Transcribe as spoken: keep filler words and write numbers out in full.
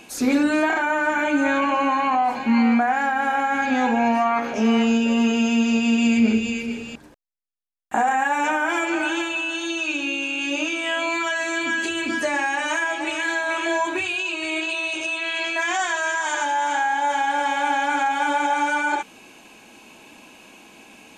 بسم الله الرحمن الرحيم آمين والكتاب المبين